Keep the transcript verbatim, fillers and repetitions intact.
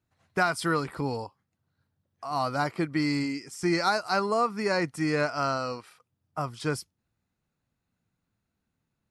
That's really cool. Oh, that could be. See, I I love the idea of of just